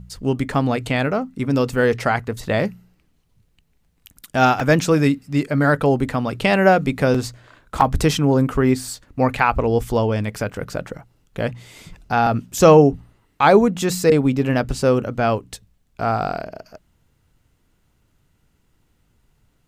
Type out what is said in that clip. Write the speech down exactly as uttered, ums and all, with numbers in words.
will become like Canada, even though it's very attractive today. Uh, eventually, the, the America will become like Canada because competition will increase, more capital will flow in, et cetera, et cetera. Okay, um, so I would just say we did an episode about uh,